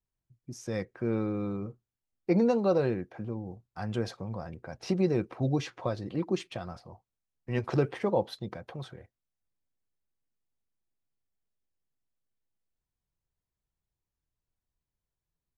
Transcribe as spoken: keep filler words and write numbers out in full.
글쎄, 그, 읽는 거를 별로 안 좋아해서 그런 거 아닐까. 티비를 보고 싶어 하지, 읽고 싶지 않아서. 왜냐면 그럴 필요가 없으니까, 평소에.